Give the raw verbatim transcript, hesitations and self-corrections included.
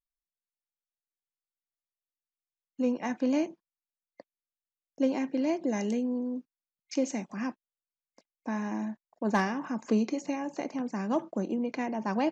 Link Affiliate. Link Affiliate là link chia sẻ khóa học và giá học phí thì sẽ sẽ theo giá gốc của Unica Đa Giá Web.